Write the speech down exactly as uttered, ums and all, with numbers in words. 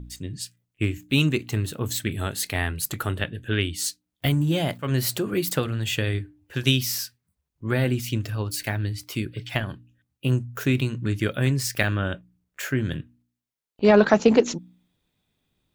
listeners who've been victims of sweetheart scams to contact the police. And yet, from the stories told on the show, police rarely seem to hold scammers to account, including with your own scammer, Truman. Yeah, look, I think it's